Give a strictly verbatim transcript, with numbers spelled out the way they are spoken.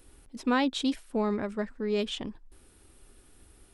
It's my chief form of recreation.